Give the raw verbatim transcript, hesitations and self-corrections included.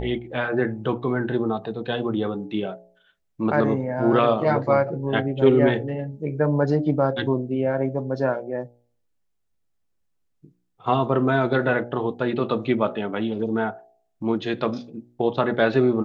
एक as a documentary बनाते तो क्या ही बढ़िया बनती यार। अरे मतलब पूरा, यार क्या बात मतलब बोल दी एक्चुअल भाई में। आपने। एकदम मजे की बात बोल दी यार, एकदम मजा आ गया है। हाँ, पर मैं अगर डायरेक्टर होता ही तो तब की बातें हैं भाई। अगर मैं मुझे तब बहुत सारे पैसे भी